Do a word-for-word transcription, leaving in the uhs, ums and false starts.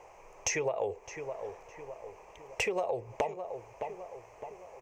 Too little. Too little. Too little. Too little bump. Too little bump.